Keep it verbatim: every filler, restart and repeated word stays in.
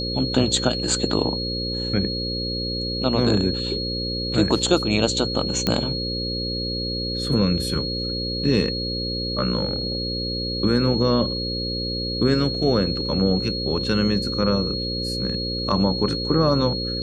本当に近いんですけど、はい。なので、なので、はい。結構近くにいらっしゃったんですね。そうなんですよ。で、あの、上野が、上野公園とかも結構お茶の水からだとですね、あ、まあこれ、これはあの、